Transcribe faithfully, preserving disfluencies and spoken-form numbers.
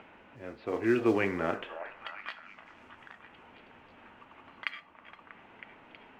And so here's the wing nut.